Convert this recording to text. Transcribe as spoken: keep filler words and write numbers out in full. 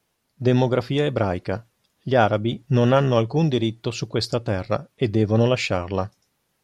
Demografia ebraica: gli arabi non hanno alcun diritto su questa terra e devono lasciarla.